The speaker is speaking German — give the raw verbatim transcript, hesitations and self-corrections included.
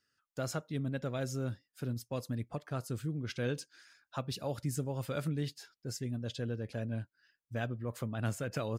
Das habt ihr mir netterweise für den Sportsmanic Podcast zur Verfügung gestellt. Habe ich auch diese Woche veröffentlicht. Deswegen an der Stelle der kleine Werbeblock von meiner Seite aus.